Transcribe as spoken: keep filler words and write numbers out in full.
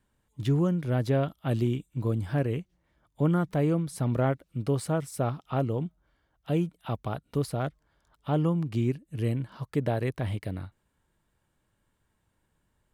ᱡᱩᱣᱟᱹᱱ ᱨᱟᱡᱟ ᱟᱞᱤ ᱜᱚᱧᱦᱚᱨᱮ ᱚᱱᱟ ᱛᱟᱭᱚᱢ ᱥᱚᱢᱨᱟᱴ ᱫᱚᱥᱟᱨ ᱥᱟᱦᱚ ᱟᱞᱚᱢ ᱟᱭᱤᱡ ᱟᱯᱟᱛ ᱫᱚᱥᱟᱨ ᱟᱞᱚᱢᱜᱤᱨ ᱨᱮᱱ ᱦᱚᱠᱫᱟᱨᱮ ᱛᱟᱦᱮᱸ ᱠᱟᱱᱟ ᱾